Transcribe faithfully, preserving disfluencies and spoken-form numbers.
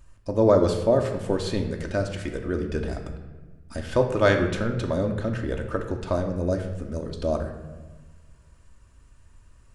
Although I was far from foreseeing the catastrophe that really did happen, I felt that I had returned to my own country at a critical time in the life of the miller's daughter.